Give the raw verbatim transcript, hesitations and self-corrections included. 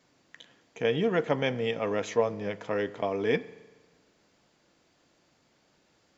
Can you recommend me a restaurant near Karikal Lane